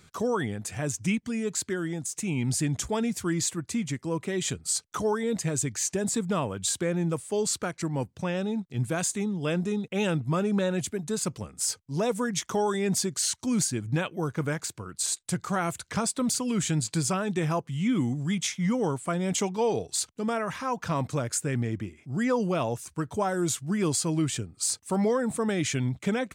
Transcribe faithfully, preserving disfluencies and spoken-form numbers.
Corient has deeply experienced teams in twenty-three strategic locations. Corient has extensive knowledge spanning the full spectrum of planning, investing, lending, and money management disciplines. Leverage Corient's exclusive network of experts to craft custom solutions designed to help you reach your financial goals, no matter how complex they may be. Real wealth requires real solutions. For more information, connect